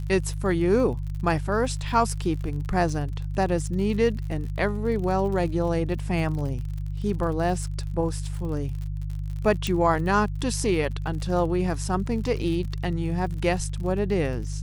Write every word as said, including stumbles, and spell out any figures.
It's for you, my first housekeeping present that is needed in every well-regulated family," he burlesqued boastfully. "But you are not to see it until we have something to eat and you have guessed what it is."